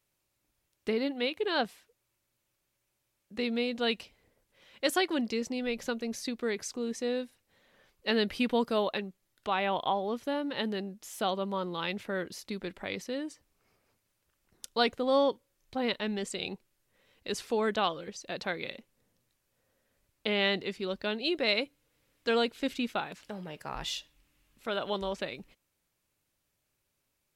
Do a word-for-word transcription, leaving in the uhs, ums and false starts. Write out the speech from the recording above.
they didn't make enough. They made like, it's like when Disney makes something super exclusive and then people go and buy out all of them and then sell them online for stupid prices. Like the little plant I'm missing is four dollars at Target. And if you look on eBay, they're like fifty-five dollars. Oh my gosh. For that one little thing.